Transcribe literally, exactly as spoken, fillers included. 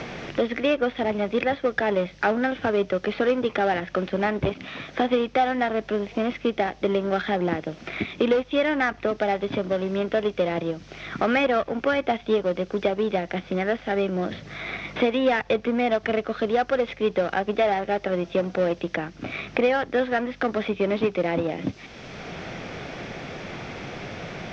Los griegos, al añadir las vocales a un alfabeto que solo indicaba las consonantes, facilitaron la reproducción escrita del lenguaje hablado y lo hicieron apto para el desenvolvimiento literario. Homero, un poeta ciego de cuya vida casi nada sabemos, sería el primero que recogería por escrito aquella larga tradición poética. Creó dos grandes composiciones literarias.